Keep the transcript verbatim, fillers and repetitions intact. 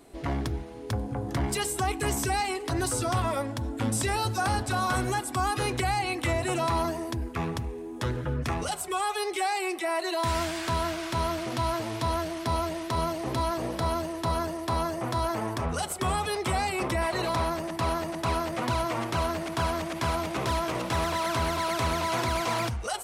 Just like they say in the song, until the dawn, let's Marvin Gaye and get it on. Let's Marvin Gaye and get it on. Let's Marvin Gaye and get it on. Let's